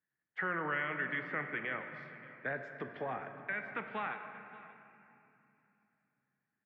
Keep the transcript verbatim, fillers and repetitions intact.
turn around or do something else. That's the plot. That's the plot.